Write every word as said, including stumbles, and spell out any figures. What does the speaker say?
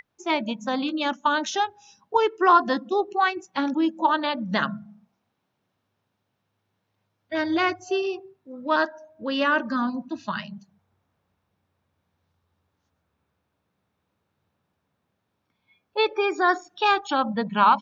said it's a linear function, we plot the two points and we connect them. Then let's see what we are going to find. It is a sketch of the graph